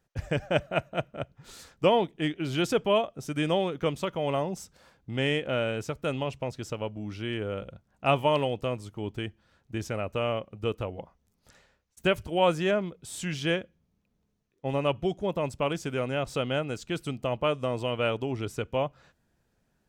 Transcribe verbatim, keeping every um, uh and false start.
Donc, je sais pas, c'est des noms comme ça qu'on lance, mais euh, certainement, je pense que ça va bouger euh, avant longtemps du côté des sénateurs d'Ottawa. Steph, troisième sujet, on en a beaucoup entendu parler ces dernières semaines. Est-ce que c'est une tempête dans un verre d'eau? Je ne sais pas.